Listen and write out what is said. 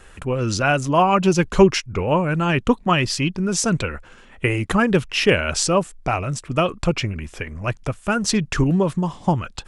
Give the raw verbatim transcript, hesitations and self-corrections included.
It was as large as a coach door, and I took my seat in the centre, a kind of chair self-balanced without touching anything, like the fancied tomb of Mahomet.